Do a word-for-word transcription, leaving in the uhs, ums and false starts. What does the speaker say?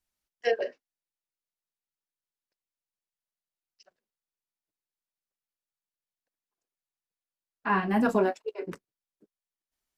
Evet.อ่า น่าจะคนละที่กัน